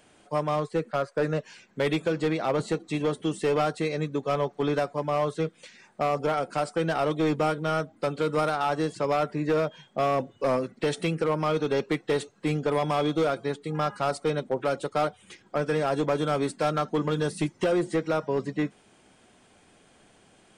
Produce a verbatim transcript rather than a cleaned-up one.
રાખવામાં આવશે। ખાસ કરીને મેડિકલ જેવી આવશ્યક ચીજવસ્તુ સેવા છે એની દુકાનો ખુલ્લી રાખવામાં આવશે। ખાસ કરીને આરોગ્ય વિભાગના તંત્ર દ્વારા આજે સવારથી જ ટેસ્ટિંગ કરવામાં આવ્યું હતું, રેપિડ ટેસ્ટિંગ કરવામાં આવ્યું હતું। આ ટેસ્ટિંગમાં ખાસ કરીને કોટલા ચકાર અને તેની આજુબાજુના વિસ્તારના કુલ મળીને સિત્યાવીસ જેટલા પોઝિટિવ